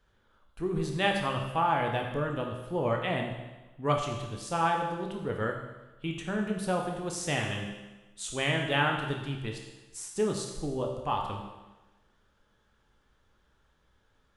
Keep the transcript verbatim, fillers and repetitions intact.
threw his net on a fire that burned on the floor, and, rushing to the side of the little river, he turned himself into a salmon, swam down to the deepest, stillest pool at the bottom,